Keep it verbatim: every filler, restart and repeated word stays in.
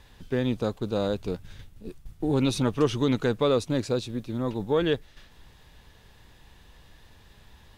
stepeni, tako da eto, u odnosu na prošlu godinu kad je padao sneg, sad će biti mnogo bolje.